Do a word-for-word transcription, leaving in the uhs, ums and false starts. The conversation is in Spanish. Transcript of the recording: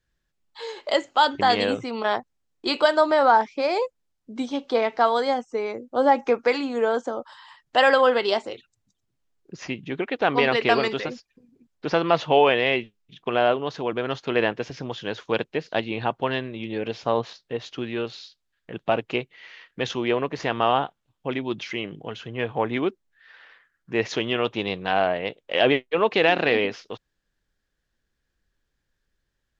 Qué miedo. Espantadísima. Y cuando me bajé, dije, ¿qué acabo de hacer? O sea, qué peligroso. Pero lo volvería a hacer, Sí, yo creo que también, aunque bueno, tú completamente. estás, tú estás más joven, ¿eh? Con la edad uno se vuelve menos tolerante a esas emociones fuertes. Allí en Japón, en Universal Studios, el parque, me subí a uno que se llamaba Hollywood Dream o el sueño de Hollywood. De sueño no tiene nada, ¿eh? Eh, Había uno que era al revés.